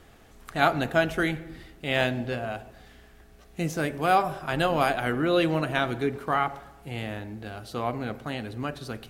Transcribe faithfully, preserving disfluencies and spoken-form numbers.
out in the country, and uh, he's like, well, I know I, I really want to have a good crop, and uh, so I'm going to plant as much as I